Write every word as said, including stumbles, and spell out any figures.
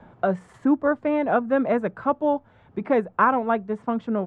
a super fan of them as a couple because I don't like dysfunctional